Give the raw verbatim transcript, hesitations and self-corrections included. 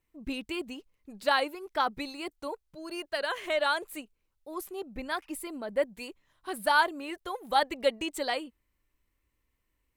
ਬੇਟੇ ਦੀ ਡਰਾਈਵਿੰਗ ਕਾਬਲੀਅਤ ਤੋਂ ਪੂਰੀ ਤਰ੍ਹਾਂ ਹੈਰਾਨ ਸੀ! ਉਸ ਨੇ ਬਿਨਾਂ ਕਿਸੇ ਮਦਦ ਦੇ ਹਜ਼ਾਰ ਮੀਲ ਤੋਂ ਵੱਧ ਗੱਡੀ ਚੱਲਾਈ!